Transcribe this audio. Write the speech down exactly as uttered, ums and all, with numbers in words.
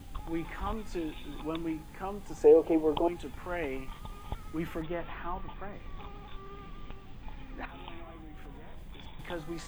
we come to, when we come to say, okay, we're going to pray, we forget how to pray. How do I know we forget? It's because we